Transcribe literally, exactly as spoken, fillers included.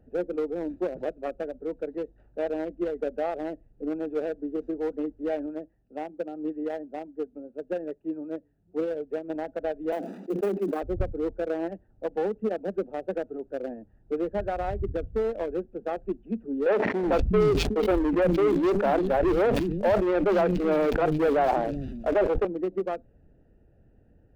जैसे लोग हैं उनको अभद्र भाषा का प्रयोग करके कह रहे हैं कि गद्दार हैं, इन्होंने जो है बीजेपी को वोट नहीं किया, इन्होंने राम का नाम नहीं दिया, राम के सज्जा नहीं रखी, इन्होंने पूरे अयोध्या में ना कटा दिया, इस तरह की बातों का प्रयोग कर रहे हैं और बहुत ही अभद्र भाषा का प्रयोग कर रहे हैं। तो देखा जा रहा है कि जब से अवधेश प्रसाद की जीत हुई है तब से सोशल मीडिया पे ये कार्य जारी है और नियंत्रण कर दिया जा रहा है। अगर सोशल मीडिया की बात